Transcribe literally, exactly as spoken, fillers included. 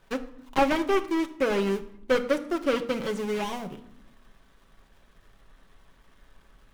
I wanted to show you that this location is a reality.